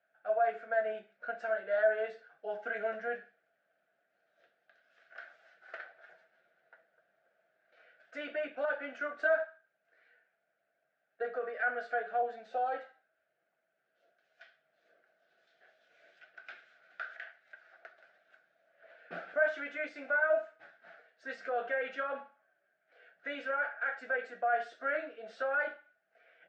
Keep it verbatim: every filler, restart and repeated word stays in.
away from any contaminated areas, or three hundred. D B pipe interrupter. They've got the atmospheric holes inside. Pressure reducing valve. So this has got a gauge on. These are activated by a spring inside.